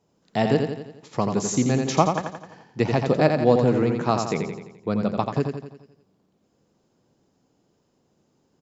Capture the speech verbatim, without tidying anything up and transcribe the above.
added from the cement truck, they had to add water during casting when the bucket